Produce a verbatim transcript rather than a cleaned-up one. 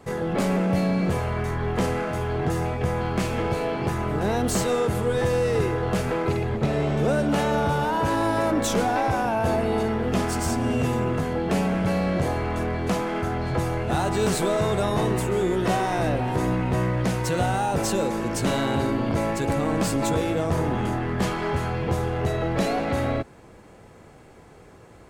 I'm so afraid, but now I'm trying to see. I just rolled on through life till I took the time to concentrate on